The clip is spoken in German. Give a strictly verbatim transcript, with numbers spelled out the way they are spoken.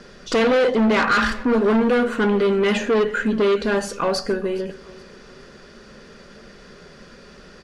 Stelle in der achten Runde von den Nashville Predators ausgewählt.